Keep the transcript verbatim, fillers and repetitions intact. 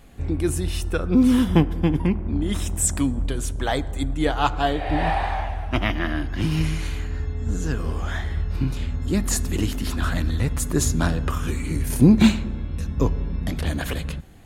Gesichtern. Nichts Gutes bleibt in dir erhalten. So, jetzt will ich dich noch ein letztes Mal prüfen. Oh, ein kleiner Fleck.